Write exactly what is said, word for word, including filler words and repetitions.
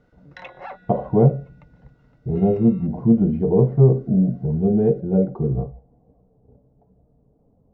Parfois, on ajoute du clou de girofle ou on omet l'alcool.